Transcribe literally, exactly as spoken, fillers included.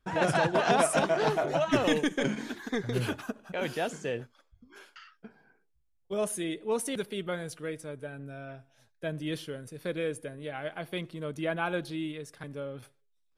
Whoa! Go, Justin. We'll see. We'll see if the fee burn is greater than uh, than the issuance. If it is, then yeah, I, I think you know the analogy is kind of